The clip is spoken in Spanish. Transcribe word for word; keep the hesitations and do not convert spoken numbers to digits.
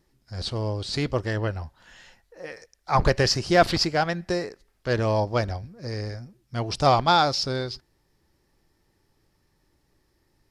Eso sí, porque bueno, eh, aunque te exigía físicamente, pero bueno, eh, me gustaba más. es-